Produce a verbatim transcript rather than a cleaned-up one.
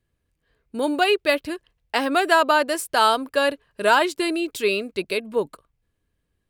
ممبئی پیٹھہٕ احمدآبادس تام کر راجدھانی ٹرین ٹکٹ بُک۔